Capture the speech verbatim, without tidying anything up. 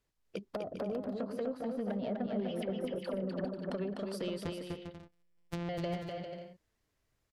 طبيعة الشخصية وخصوص البني آدم اللي طبيعة شخصيته. لا لا